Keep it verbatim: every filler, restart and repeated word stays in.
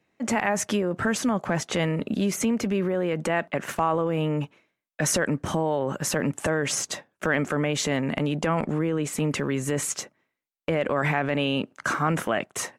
To ask you a personal question, you seem to be really adept at following a certain pull, a certain thirst for information, and you don't really seem to resist it or have any conflict.